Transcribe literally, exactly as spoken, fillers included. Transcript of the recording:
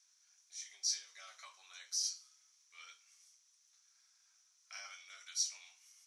As you can see, I've got a couple nicks, but I haven't noticed them